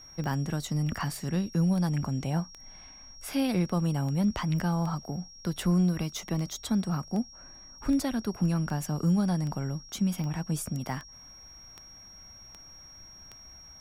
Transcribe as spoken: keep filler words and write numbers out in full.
만들어주는 가수를 응원하는 건데요. 새 앨범이 나오면 반가워하고 또 좋은 노래 주변에 추천도 하고 혼자라도 공연 가서 응원하는 걸로 취미생활 하고 있습니다.